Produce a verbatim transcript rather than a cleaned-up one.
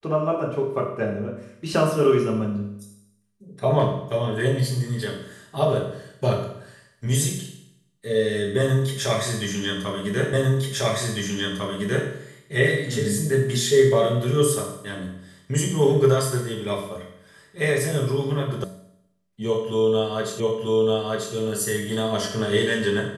Turanlardan çok farklı yani. Bir şans ver o yüzden bence. Tamam, tamam. Senin için dinleyeceğim. Abi bak, müzik e, benim şahsi düşüncem tabii ki de. Benim şahsi düşüncem tabii ki de. Eğer Hı hı. içerisinde bir şey barındırıyorsa, yani müzik ruhun gıdasıdır diye bir laf var. Eğer senin ruhuna gıda, yokluğuna, aç, yokluğuna, açlığına, sevgine, aşkına, eğlencene